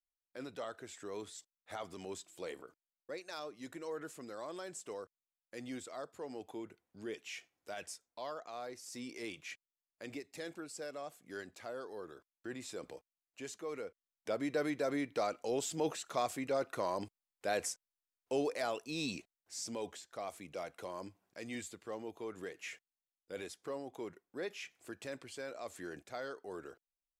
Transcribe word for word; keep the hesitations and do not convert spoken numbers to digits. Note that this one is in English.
and the darkest roasts have the most flavor. Right now, you can order from their online store and use our promo code RICH, that's R I C H, and get ten percent off your entire order. Pretty simple. Just go to w w w dot ole smokes coffee dot com, that's O L E smokes coffee dot com, and use the promo code RICH. That is promo code RICH for ten percent off your entire order.